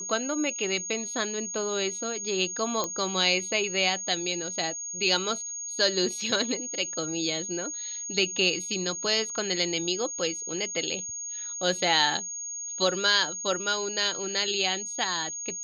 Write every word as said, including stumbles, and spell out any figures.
Cuando me quedé pensando en todo eso, llegué como, como a esa idea también, o sea, digamos, solución entre comillas, ¿no? De que si no puedes con el enemigo, pues únetele. O sea, forma, forma una, una alianza que